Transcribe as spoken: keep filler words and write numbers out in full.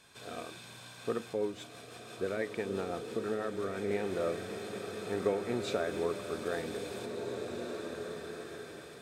uh, put a post that I can uh, put an arbor on the end of and go inside work for grinding.